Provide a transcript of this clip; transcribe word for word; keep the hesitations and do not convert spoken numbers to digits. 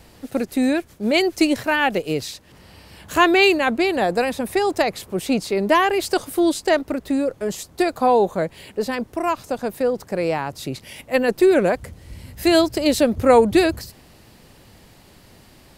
De temperatuur min tien graden is. Ga mee naar binnen, er is een viltexpositie en daar is de gevoelstemperatuur een stuk hoger. Er zijn prachtige viltcreaties. En natuurlijk, vilt is een product